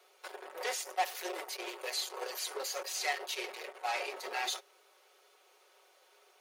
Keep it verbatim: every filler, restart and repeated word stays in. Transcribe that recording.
This affinity was, was substantiated by international